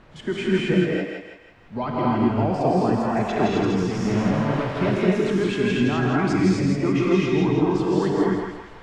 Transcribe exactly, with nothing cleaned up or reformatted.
Subscription shipped. Rocket Money also finds extra ways to cancel subscriptions and not using and negotiate rules for you.